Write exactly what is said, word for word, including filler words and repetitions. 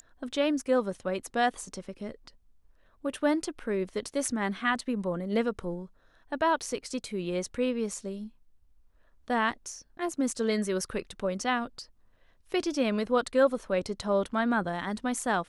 of James Gilverthwaite's birth certificate, which went to prove that this man had been born in Liverpool about sixty-two years previously. That, as Mister Lindsay was quick to point out, fitted in with what Gilverthwaite had told my mother and myself